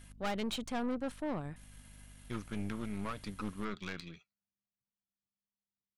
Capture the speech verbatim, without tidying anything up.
Why didn't you tell me before? You've been doing mighty good work lately.